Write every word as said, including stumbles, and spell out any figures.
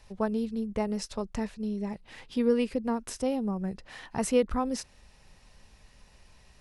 One evening, Dennis told Tiffany that he really could not stay a moment, as he had promised